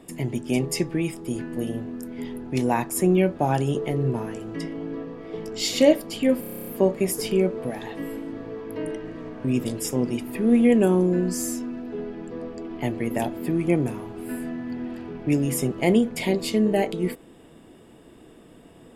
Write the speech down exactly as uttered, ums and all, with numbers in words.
and begin to breathe deeply, relaxing your body and mind. Shift your focus to your breath. Breathe in slowly through your nose and breathe out through your mouth, releasing any tension that you feel.